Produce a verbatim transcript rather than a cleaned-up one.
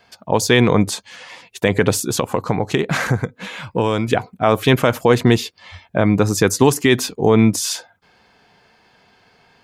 aussehen und ich denke, das ist auch vollkommen okay. Und ja, auf jeden Fall freue ich mich, ähm, dass es jetzt losgeht und